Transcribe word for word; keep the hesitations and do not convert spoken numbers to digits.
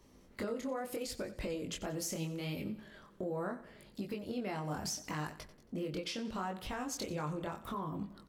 Go to our Facebook page by the same name, or you can email us at the addiction podcast at yahoo dot com